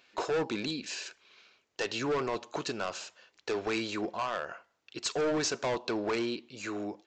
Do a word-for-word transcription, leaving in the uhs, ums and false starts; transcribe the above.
core belief that you are not good enough the way you are. It's always about the way you